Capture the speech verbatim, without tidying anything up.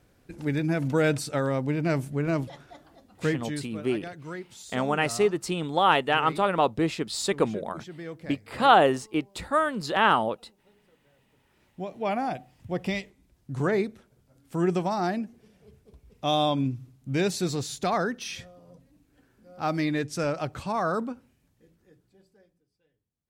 We didn't have breads, or uh, we didn't have we didn't have grape juice. T V. But I got grape soda. And when I say the team lied, that, I'm talking about Bishop Sycamore, we should, we should be okay. Because it turns out. What, why not? What can't grape, fruit of the vine? Um, this is a starch. I mean, it's a, a carb.